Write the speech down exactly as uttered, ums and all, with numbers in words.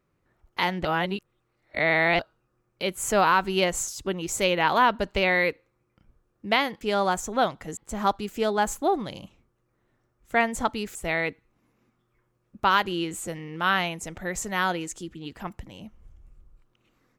And the it's so obvious when you say it out loud, but they're meant to feel less alone, because to help you feel less lonely. Friends help you, their bodies and minds and personalities keeping you company.